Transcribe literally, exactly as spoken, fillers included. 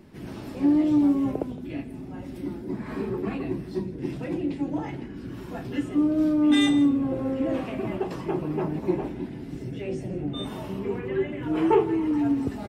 Waiting for what? What? Listen. Jason, you are nine hours.